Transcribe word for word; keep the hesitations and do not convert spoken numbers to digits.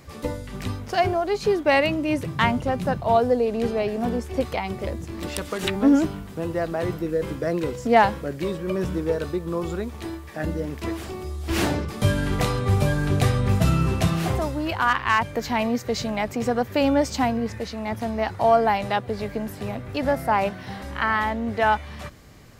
So I noticed she's wearing these anklets that all the ladies wear, you know, these thick anklets. Shepherd women, mm-hmm. when they are married, they wear the bangles. Yeah. But these women, they wear a big nose ring and the anklets. So we are at the Chinese fishing nets. These are the famous Chinese fishing nets and they're all lined up, as you can see, on either side. And uh,